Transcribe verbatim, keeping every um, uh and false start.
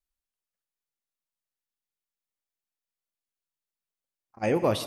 Ah, eu gosto.